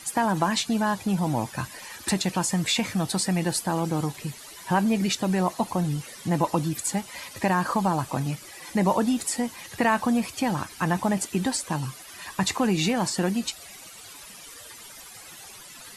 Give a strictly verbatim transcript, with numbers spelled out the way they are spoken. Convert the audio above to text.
Stala vášnivá knihomolka. Přečetla jsem všechno, co se mi dostalo do ruky. Hlavně, když to bylo o koních, nebo o dívce, která chovala koně, nebo o dívce, která koně chtěla a nakonec i dostala, ačkoliv žila s rodiči.